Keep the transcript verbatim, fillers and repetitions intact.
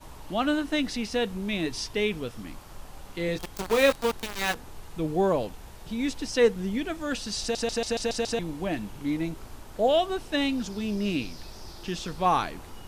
One of the things he said to me, and it stayed with me, is the way of looking at the world. He used to say that the universe is set, set, set, set, set, set you win, meaning all the things we need to survive